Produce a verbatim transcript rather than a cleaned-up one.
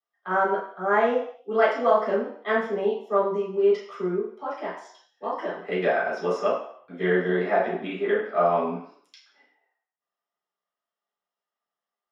Um, I would like to welcome Anthony from the Weird Crew podcast. Welcome. Hey guys, what's up? Very, very happy to be here. Um,